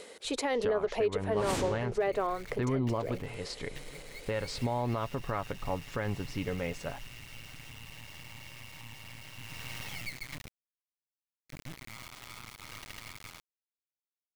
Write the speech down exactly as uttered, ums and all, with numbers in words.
She turned Josh, another page of her novel and read on contentedly. They were in love with the history. They had a small not-for-profit called Friends of Cedar Mesa.